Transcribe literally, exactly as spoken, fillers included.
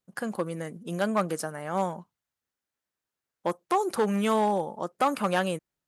큰 고민은 인간관계잖아요. 어떤 동료, 어떤 경향이